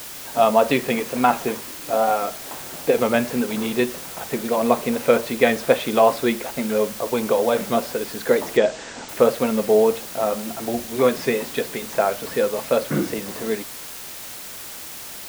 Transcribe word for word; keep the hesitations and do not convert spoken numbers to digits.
Um, I do think it's a massive uh, bit of momentum that we needed. I think we got unlucky in the first two games, especially last week. I think the, a win got away from us, so this is great to get a first win on the board. Um, and we'll, we won't see it as just being savage. We'll see it as our first win of the season to really